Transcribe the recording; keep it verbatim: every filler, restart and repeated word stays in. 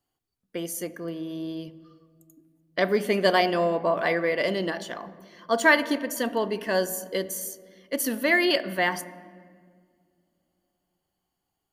basically everything that I know about Ayurveda in a nutshell. I'll try to keep it simple because it's it's a very vast